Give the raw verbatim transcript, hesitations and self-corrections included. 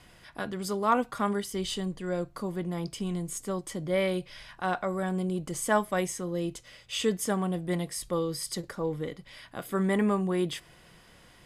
Uh, there was a lot of conversation throughout COVID nineteen and still today uh, around the need to self-isolate should someone have been exposed to COVID. Uh, for minimum wage